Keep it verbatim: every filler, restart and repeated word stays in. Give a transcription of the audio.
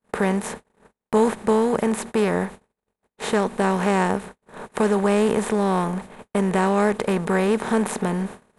Prince, both bow and spear shalt thou have, for the way is long, and thou art a brave huntsman.